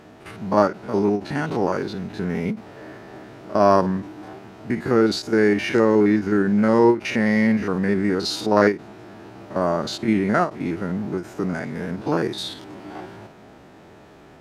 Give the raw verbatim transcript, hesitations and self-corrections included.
but a little tantalizing to me, um, because they show either no change or maybe a slight uh, speeding up even with the magnet in place.